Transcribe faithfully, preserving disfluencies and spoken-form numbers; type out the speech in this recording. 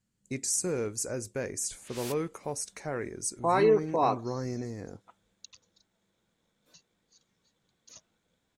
It serves as base for the low-cost carriers Vueling and Ryanair.